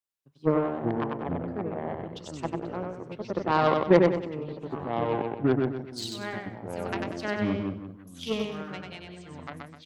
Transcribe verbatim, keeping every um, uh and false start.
of your uh, career and just have you tell us a little bit about your history in that. Sure. So I started skiing with my family since I was